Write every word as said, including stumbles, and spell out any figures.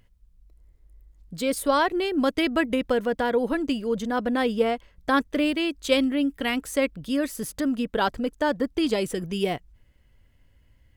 जे सोआर ने मते बड्डे पर्वतारोहण दी योजना बनाई ऐ, तां त्रह्‌रेरे चेनरिंग क्रैंकसेट गियर सिस्टम गी प्राथमिकता दित्ती जाई सकदी ऐ।